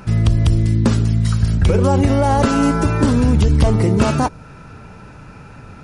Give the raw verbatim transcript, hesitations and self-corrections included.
Berlari-lari untuk wujudkan kenyataan.